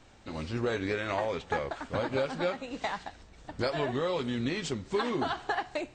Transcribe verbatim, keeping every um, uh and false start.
And when she's ready to get into all this stuff. Right, Jessica? Yeah. That little girl, if you need some food.